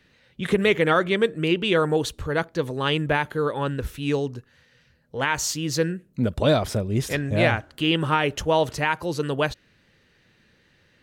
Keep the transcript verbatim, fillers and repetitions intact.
You can make an argument, maybe our most productive linebacker on the field last season. In the playoffs, at least. And, yeah, yeah game-high twelve tackles in the West.